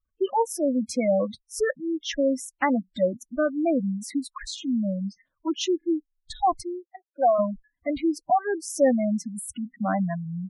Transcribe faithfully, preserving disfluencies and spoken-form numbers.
He also retailed certain choice anecdotes about maidens whose Christian names were chiefly Totty and Flo, and whose honoured surnames have escaped my memory.